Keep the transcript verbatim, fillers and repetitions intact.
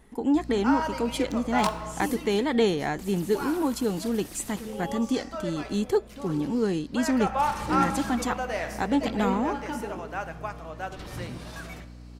Cũng nhắc đến một cái câu chuyện như thế này, à, thực tế là để à, gìn giữ môi trường du lịch sạch và thân thiện thì ý thức của những người đi du lịch là rất quan trọng. À, bên cạnh đó